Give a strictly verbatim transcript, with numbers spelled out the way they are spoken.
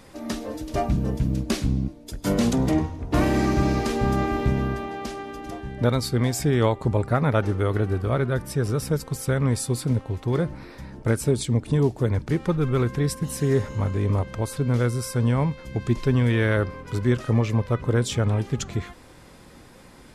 Danas u emisiji Oko Balkana, Radio Beograd dva, redakcija za svetsku scenu i susedne kulture, predstavit ćemo knjigu koja ne pripada beletristici, mada ima posredne veze sa njom. U pitanju je zbirka, možemo tako reći, analitičkih